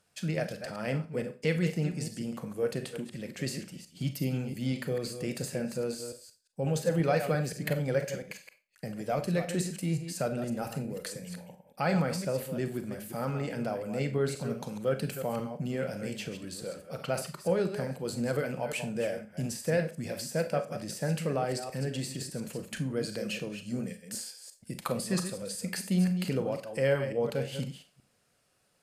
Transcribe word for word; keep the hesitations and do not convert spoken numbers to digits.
Actually, at a time when everything is being converted to electricity, heating, vehicles, data centers, almost every lifeline is becoming electric. And without electricity, suddenly nothing works anymore. I myself live with my family and our neighbors on a converted farm near a nature reserve. A classic oil tank was never an option there. Instead, we have set up a decentralized energy system for two residential units. It consists of a sixteen kilowatt air-water heat